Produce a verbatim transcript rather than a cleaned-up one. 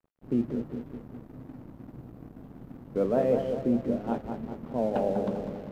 speaker. The last speaker I call